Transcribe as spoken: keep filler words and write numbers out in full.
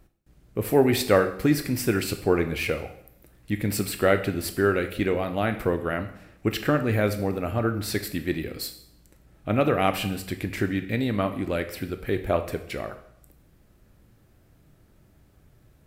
Before we start, please consider supporting the show. You can subscribe to the Spirit Aikido online program, which currently has more than one hundred sixty videos. Another option is to contribute any amount you like through the PayPal tip jar.